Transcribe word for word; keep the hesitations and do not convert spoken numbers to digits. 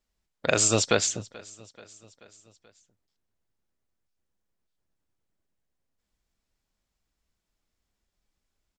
Es ist das Beste.